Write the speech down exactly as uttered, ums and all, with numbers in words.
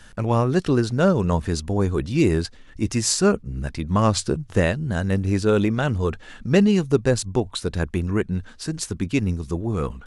and while little is known of his boyhood years, it is certain that he'd mastered, then and in his early manhood, many of the best books that had been written since the beginning of the world.